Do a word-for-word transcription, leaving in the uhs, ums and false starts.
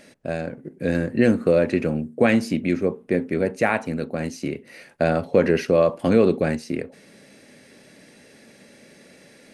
呃呃任何这种关系，比如说比比如说家庭的关系，呃或者说朋友的关系。